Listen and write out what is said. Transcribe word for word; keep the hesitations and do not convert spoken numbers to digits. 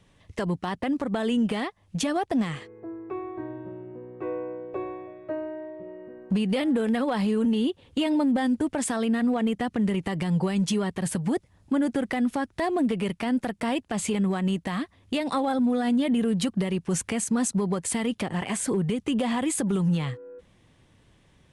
Kabupaten Purbalingga, Jawa Tengah. Bidan Dona Wahyuni yang membantu persalinan wanita penderita gangguan jiwa tersebut menuturkan fakta menggegerkan terkait pasien wanita yang awal mulanya dirujuk dari Puskesmas Bobotsari ke R S U D tiga hari sebelumnya.